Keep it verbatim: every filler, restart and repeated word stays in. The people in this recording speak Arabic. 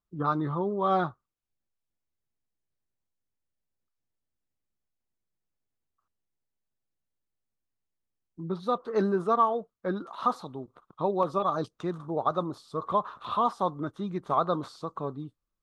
يعني هو بالظبط اللي زرعه اللي حصده. هو زرع الكذب وعدم الثقة، حصد نتيجة عدم الثقة دي.